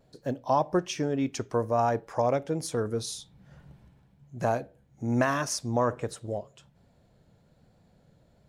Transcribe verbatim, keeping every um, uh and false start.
an opportunity to provide product and service that mass markets want.